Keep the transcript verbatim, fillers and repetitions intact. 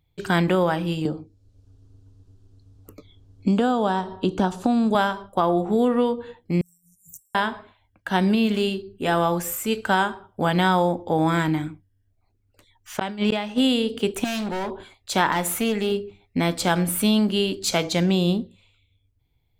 katika ndoa hiyo. Ndoa itafungwa kwa uhuru na kamili ya wahusika wanaooana. Familia hii kitengo cha asili na cha msingi cha jamii